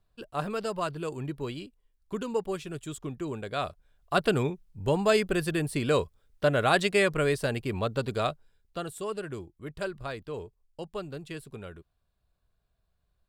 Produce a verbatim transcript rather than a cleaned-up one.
అహ్మదాబాద్లో ఉండిపోయి కుటుంబ పోషణ చూస్కుంటూ ఉండగా, అతను బొంబాయి ప్రెసిడెన్సీలో తన రాజకీయ ప్రవేశానికి మద్దతుగా తన సోదరుడు విఠల్ భాయ్తో ఒప్పందం చేసుకున్నాడు.